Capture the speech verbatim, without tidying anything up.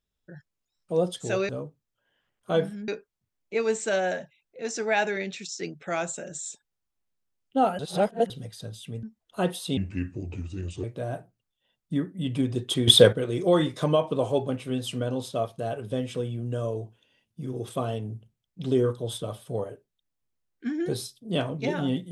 Oh, that's cool. So it, though. I've it, it was a it was a rather interesting process. No, that makes sense to me. I've seen people do things like that. You you do the two separately, or you come up with a whole bunch of instrumental stuff that eventually you know you will find lyrical stuff for it. Because, mm-hmm. you know, yeah. you,